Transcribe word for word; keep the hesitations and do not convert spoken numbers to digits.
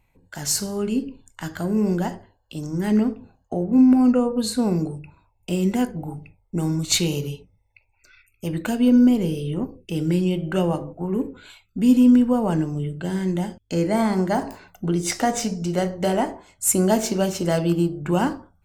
kasooli, akawunga, engano, obummonde obuzungu, endaggu n'omuceere. Ebika by'emmere eyo emenyeddwa waggulu birimibwa wano mu Uganda era nga buli kika kiddira ddala singa kiba kirabiriddwa